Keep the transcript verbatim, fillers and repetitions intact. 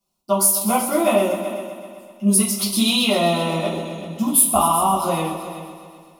Donc, si tu veux un peu euh, nous expliquer euh, d'où tu pars, euh,